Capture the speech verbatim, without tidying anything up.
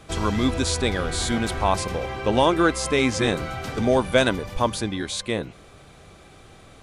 to remove the stinger as soon as possible. The longer it stays in, the more venom it pumps into your skin.